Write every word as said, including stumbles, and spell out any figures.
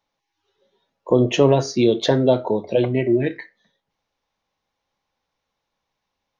Kontsolazio txandako traineruek